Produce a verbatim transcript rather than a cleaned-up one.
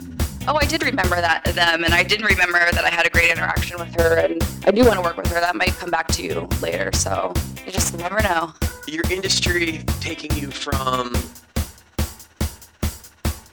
Oh, I did remember that them, and I didn't remember that I had a great interaction with her, and I do want to work with her. That might come back to you later, so you just never know. Your industry taking you from